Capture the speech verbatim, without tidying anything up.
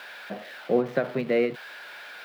ou está com ideia